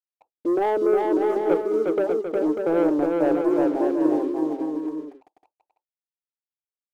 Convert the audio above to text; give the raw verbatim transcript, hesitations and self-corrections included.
nane